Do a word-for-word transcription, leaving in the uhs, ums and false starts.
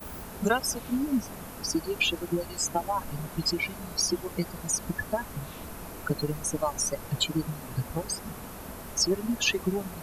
Грасса Клеменза, сидевший во главе стола и на протяжении всего этого спектакля, который назывался «Очередным допросом», сверливший громом